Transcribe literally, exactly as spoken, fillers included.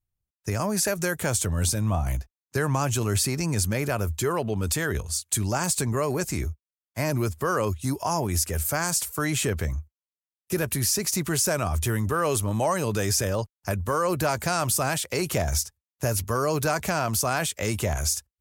They always have their customers in mind. Their modular seating is made out of durable materials to last and grow with you. And with Burrow, you always get fast, free shipping. Get up to sixty percent off during Burrow's Memorial Day sale at burrow.com slash ACAST. That's burrow.com slash ACAST.